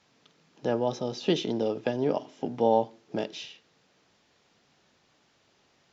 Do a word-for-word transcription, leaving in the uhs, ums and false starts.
there was a switch in the venue of football match